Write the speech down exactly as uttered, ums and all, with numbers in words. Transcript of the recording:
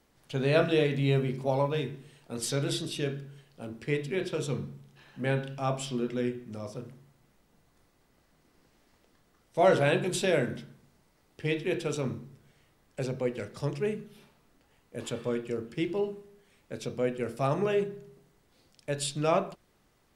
To them, the idea of equality and citizenship and patriotism meant absolutely nothing. As far as I'm concerned, patriotism is about your country, it's about your people, it's about your family. It's not